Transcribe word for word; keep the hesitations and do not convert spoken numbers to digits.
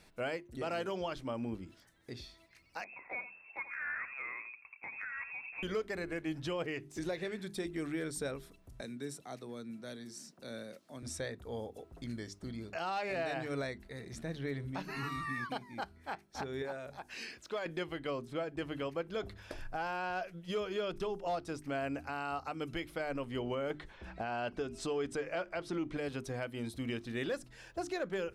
right? Yeah, but yeah. I don't watch my movies. Ish. I, you look at it and enjoy it. It's like having to take your real self and this other one that is uh, on set or in the studio. Ah, yeah. And then you're like, is that really me? So, yeah. It's quite difficult. It's quite difficult. But look, uh, you're, you're a dope artist, man. Uh, I'm a big fan of your work. Uh, th- so it's an a- absolute pleasure to have you in studio today. Let's let's get a bit